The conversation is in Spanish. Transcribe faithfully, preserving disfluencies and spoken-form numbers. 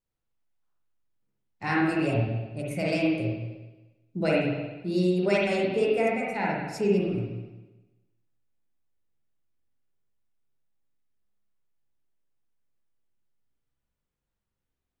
Ah, muy bien, excelente. Bueno, y bueno, ¿y qué, qué has pensado? Sí, dime.